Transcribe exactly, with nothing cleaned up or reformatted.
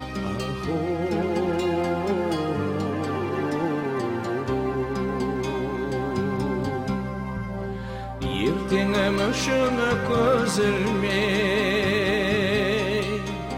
Ертеңім үшін көз ілмей